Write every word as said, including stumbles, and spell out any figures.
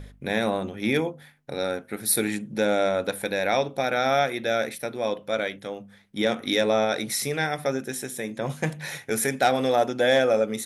né, lá no Rio. Ela é professora de- da, da Federal do Pará e da Estadual do Pará. Então, e, a- e ela ensina a fazer T C C. Então, eu sentava no lado dela, ela me